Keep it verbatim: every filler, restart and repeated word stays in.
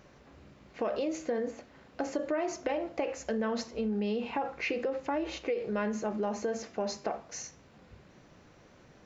For instance, a surprise bank tax announced in May helped trigger five straight months of losses for stocks.